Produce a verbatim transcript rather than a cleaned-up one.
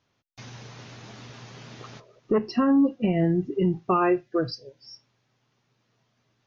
The tongue ends in five bristles.